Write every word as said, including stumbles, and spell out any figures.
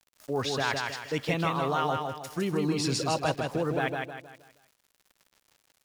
four sacks. They cannot allow free releases up at the quarterback.